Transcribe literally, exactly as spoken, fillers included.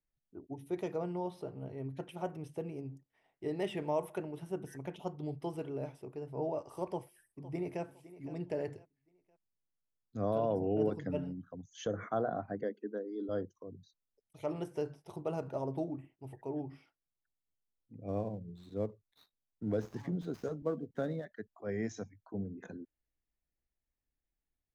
والفكره كمان ان هو اصلا يعني ما كانش في حد مستني ان، يعني ماشي معروف كان مسلسل بس ما كانش حد منتظر اللي هيحصل كده، فهو خطف الدنيا كده في يومين ثلاثه، خلى اه الناس كلها وهو تاخد بالها، كان خمستاشر حلقة حاجة كده، ايه لايت خالص. خلى الناس تاخد بالها على طول ما فكروش. اه بالظبط. بس في مسلسلات برضو تانية كانت كويسة في الكوميدي خلي.